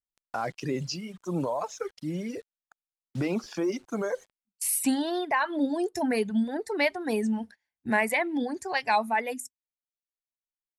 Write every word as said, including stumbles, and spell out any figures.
Acredito, nossa, que bem feito, né? Sim, dá muito medo, muito medo mesmo. Mas é muito legal, vale a